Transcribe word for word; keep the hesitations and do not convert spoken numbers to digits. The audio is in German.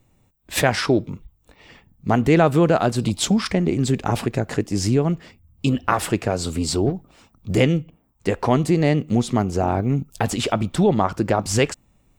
verschoben. Mandela würde also die Zustände in Südafrika kritisieren, in Afrika sowieso, denn der Kontinent, muss man sagen, als ich Abitur machte, gab es sechs